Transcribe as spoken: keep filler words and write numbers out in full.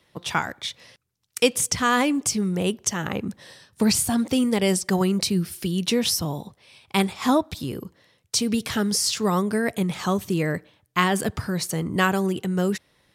charge. It's time to make time for something that is going to feed your soul and help you to become stronger and healthier as a person, not only emotionally,